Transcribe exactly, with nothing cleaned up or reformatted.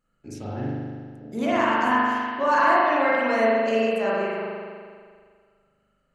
Yeah, uh, well, I've been working with A E W